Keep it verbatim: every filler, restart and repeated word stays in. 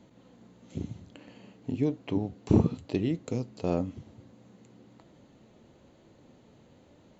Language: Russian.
ютуб три кота